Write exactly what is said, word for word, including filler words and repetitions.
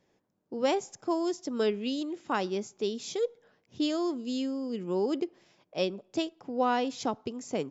West Coast Marine Fire Station Hillview Road and Teck Whye Shopping Centre